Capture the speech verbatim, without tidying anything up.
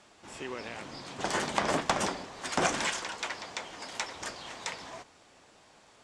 See what happens.